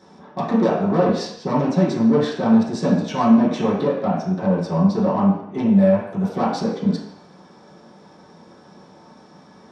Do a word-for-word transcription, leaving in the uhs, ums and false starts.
I could be out of the race, so I'm going to take some risks down this descent to try and make sure I get back to the peloton so that I'm in there for the flat section.